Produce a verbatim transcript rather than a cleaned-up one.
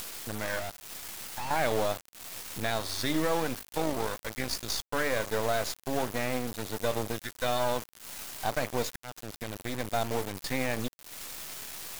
McNamara. Iowa now zero and four against the spread their last four games as a double-digit dog. I think Wisconsin's going to beat them by more than ten.